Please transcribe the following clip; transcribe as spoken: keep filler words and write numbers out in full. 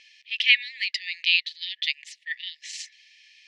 He came only to engage lodgings for us.